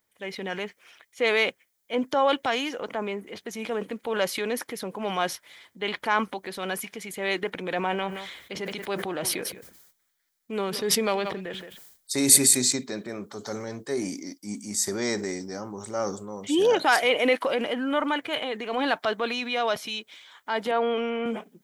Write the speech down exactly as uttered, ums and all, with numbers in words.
tradicionales, ¿se ve en todo el país o también específicamente en poblaciones que son como más del campo, que son así que sí se ve de primera mano ese tipo de población? No sé si me hago entender. Sí, sí, sí, sí, te entiendo totalmente y, y, y se ve de, de ambos lados, ¿no? O Sí, sea, o sea, en, en el, co- en- es normal que, eh, digamos, en La Paz, Bolivia o así, haya un,